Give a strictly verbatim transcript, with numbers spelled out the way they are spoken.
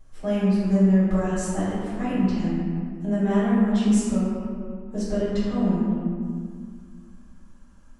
flames within their breasts that had frightened him, and the manner in which he spoke was but a tone.